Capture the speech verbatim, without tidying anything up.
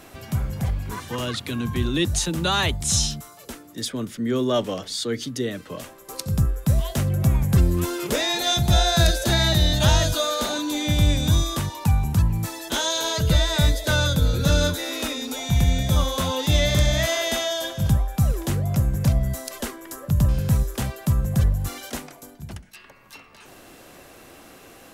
The fire's gonna be lit tonight. This one from your lover, Soaky Damper.